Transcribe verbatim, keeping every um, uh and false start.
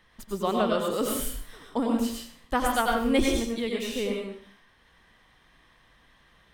was Besonderes ist. Und das darf nicht mit ihr geschehen.